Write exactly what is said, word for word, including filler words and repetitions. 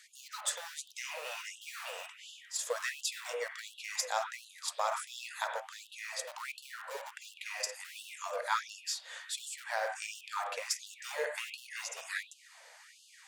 iTunes and YouTube is for them to get your podcast out there. Spotify, Apple Podcasts, Breaker, Google Podcasts, and many other outlets. So if you have a podcast in there and it is the active